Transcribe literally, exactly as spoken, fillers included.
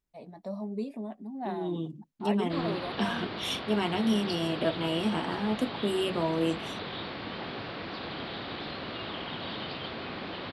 Vậy mà tôi không biết luôn á, đúng là Ừm, ở nhưng mà đúng người đó đó. nhưng mà nói nghe nè, đợt này á hả, thức khuya rồi